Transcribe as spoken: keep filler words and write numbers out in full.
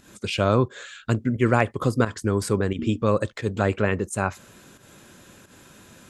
the show. And you're right, because Max knows so many people, it could like lend itself